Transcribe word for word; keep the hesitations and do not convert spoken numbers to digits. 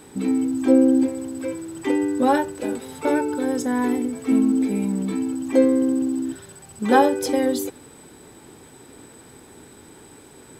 What the fuck was I thinking? Love tears